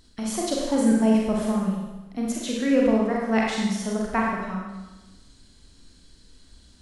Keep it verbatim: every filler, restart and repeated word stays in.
I've such a pleasant life before me, and such agreeable recollections to look back upon.